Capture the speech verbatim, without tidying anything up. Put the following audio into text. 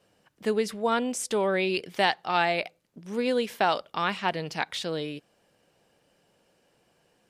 There was one story that I really felt I hadn't actually